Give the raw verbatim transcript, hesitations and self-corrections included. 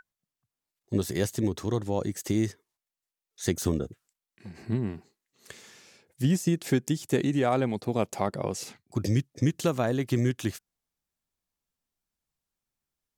Und das erste Motorrad war X T sechshundert. Mhm. Wie sieht für dich der ideale Motorradtag aus? Gut, mit, mittlerweile gemütlich.